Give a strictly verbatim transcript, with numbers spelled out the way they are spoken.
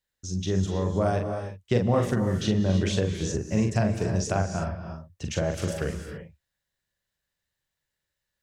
and gyms worldwide. Get more from your gym membership. Visit anytime fitness dot com to try it for free.